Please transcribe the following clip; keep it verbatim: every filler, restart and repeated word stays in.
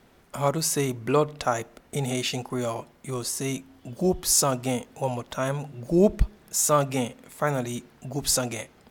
How to say blood type in Haitian Creole? You'll say groupe sanguin. One more time, groupe sanguin. Finally, groupe sanguin.